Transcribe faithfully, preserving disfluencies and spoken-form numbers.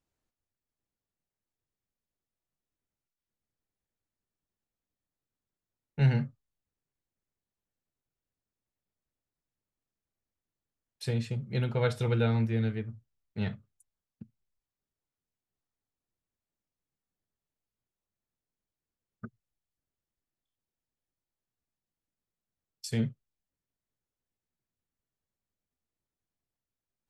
Uhum. Sim, sim. E nunca vais trabalhar um dia na vida. Yeah. Sim.